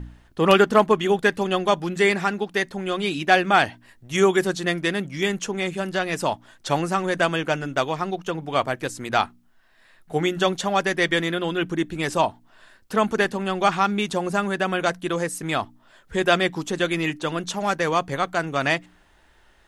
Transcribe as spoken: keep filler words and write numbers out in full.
도널드 트럼프 미국 대통령과 문재인 한국 대통령이 이달 말 뉴욕에서 진행되는 유엔 총회 현장에서 정상회담을 갖는다고 한국 정부가 밝혔습니다. 고민정 청와대 대변인은 오늘 브리핑에서 트럼프 대통령과 한미 정상회담을 갖기로 했으며 회담의 구체적인 일정은 청와대와 백악관 간에